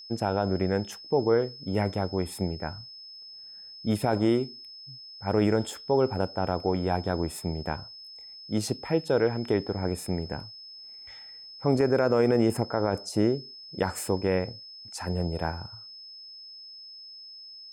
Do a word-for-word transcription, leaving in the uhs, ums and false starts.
자가 누리는 축복을 이야기하고 있습니다. 이삭이 바로 이런 축복을 받았다라고 이야기하고 있습니다. 이십팔 절을 함께 읽도록 하겠습니다. 형제들아 너희는 이삭과 같이 약속의 자녀니라.